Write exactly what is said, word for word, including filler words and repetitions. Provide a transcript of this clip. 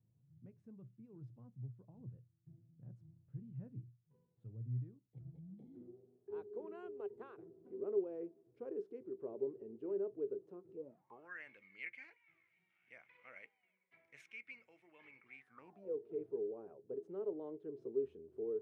Make Simba feel responsible for all of it. That's pretty heavy. So what do you do? Hakuna Matata. You run away, try to escape your problem, and join up with a talking boar and a meerkat? Yeah, all right. Escaping overwhelming grief may be okay for a while, but it's not a long-term solution for